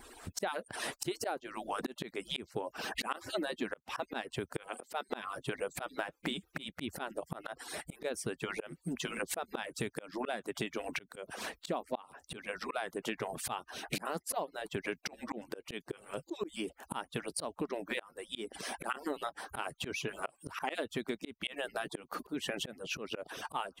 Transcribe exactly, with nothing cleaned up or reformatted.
价接价就是我的这个衣服，然后呢就是贩卖这个贩卖啊，就是贩卖 B B B 贩的话呢，应该是就是就是贩卖这个如来的这种这个教法，就是如来的这种法，然后造呢就是种种的这个恶业啊，就是造各种各样的业，然后呢啊就是还要这个给别人呢就是口口声声的说是啊